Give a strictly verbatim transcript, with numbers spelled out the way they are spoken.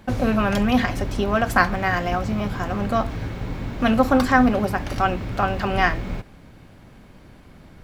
เออมันไม่หายสักทีว่ารักษามานานแล้วใช่ไหมคะแล้วมันก็มันก็ค่อนข้างเป็นอุปสรรคตอนตอนทำงาน